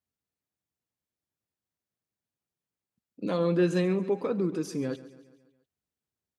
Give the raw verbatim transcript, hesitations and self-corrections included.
Não, é um desenho um pouco adulto, assim, acho.